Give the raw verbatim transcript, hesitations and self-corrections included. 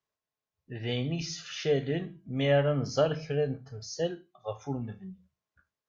D ayen i yessefcalen mi ara nẓer kra n temsal ɣef ur nebni.